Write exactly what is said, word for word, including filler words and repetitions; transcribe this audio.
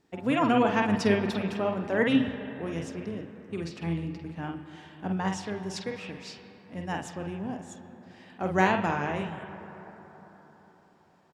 Like, we don't know what happened to him between twelve and thirty. Well, yes, we did. He was training to become a master of the scriptures, and that's what he was. A rabbi